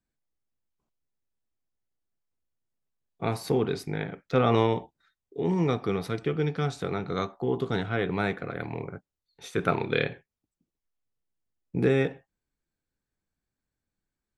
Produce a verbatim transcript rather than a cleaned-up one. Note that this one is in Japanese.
あ、そうですね。ただ、あの、音楽の作曲に関しては、なんか学校とかに入る前からやもうしてたので、で、